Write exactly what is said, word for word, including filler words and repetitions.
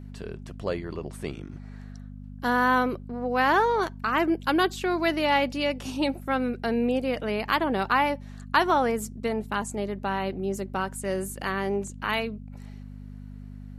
to, to play your little theme? Um, well, I'm I'm not sure where the idea came from immediately. I don't know. I, I've always been fascinated by music boxes, and I